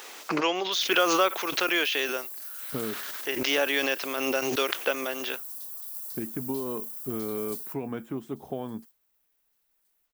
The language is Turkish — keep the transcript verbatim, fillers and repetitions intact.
Romulus biraz daha kurtarıyor şeyden. Evet. E, diğer yönetmenden, dörtten bence. Peki bu e, Prometheus'la Covenant